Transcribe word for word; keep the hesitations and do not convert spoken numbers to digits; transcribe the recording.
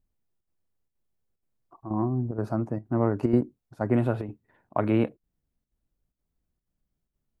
Ah, interesante. No, porque aquí, o sea, aquí no es así. Aquí,